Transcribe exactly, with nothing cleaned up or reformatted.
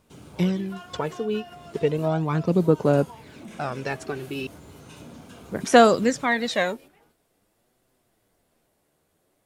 And twice a week, depending on wine club or book club, um, that's going to be. So this part of the show,